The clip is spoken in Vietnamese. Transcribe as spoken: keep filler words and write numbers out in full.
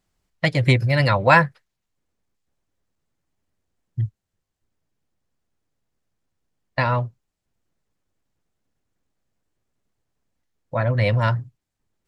Thấy trên phim nghe nó ngầu quá. Ừ, sao không? Quà lưu niệm hả?